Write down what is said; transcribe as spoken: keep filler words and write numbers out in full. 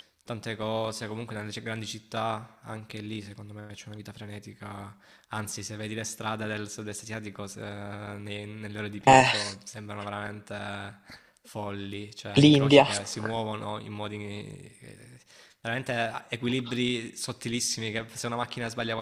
tante cose, comunque nelle c- grandi città, anche lì secondo me c'è una vita frenetica, anzi se vedi le strade del sud-est asiatico se- nei- nelle ore di Eh, picco sembrano veramente folli, cioè incroci l'India. che si muovono in modi eh, veramente equilibri sottilissimi che se una macchina sbaglia